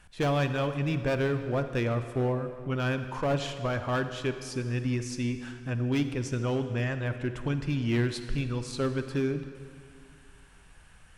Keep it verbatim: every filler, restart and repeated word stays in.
Shall I know any better what they are for, when I am crushed by hardships and idiocy, and weak as an old man after twenty years' penal servitude?